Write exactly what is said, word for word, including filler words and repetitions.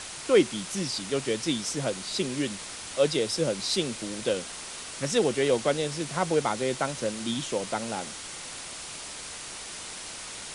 对比自己，就觉得自己是很幸运，而且是很幸福的。可是我觉得有关键是，他不会把这些当成理所当然。